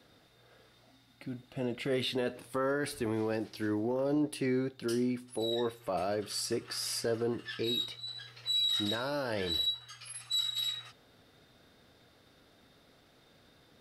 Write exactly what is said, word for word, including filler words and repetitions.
Good penetration at the first, and we went through one, two, three, four, five, six, seven, eight, nine.